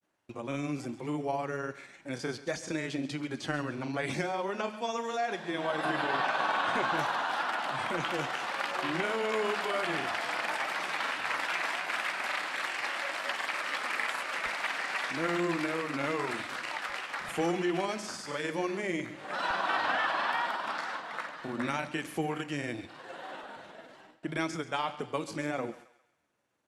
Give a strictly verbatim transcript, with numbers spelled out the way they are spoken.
balloons and blue water, and it says destination to be determined. And I'm like, oh, we're not falling for that again, white people. Nobody. No, no, no. Fool me once, slave on me. Will not get fooled again. Get down to the dock, the boat's made out of